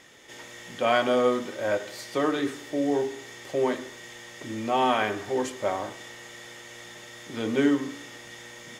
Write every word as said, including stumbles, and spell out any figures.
dynoed at thirty-four point nine horsepower. The new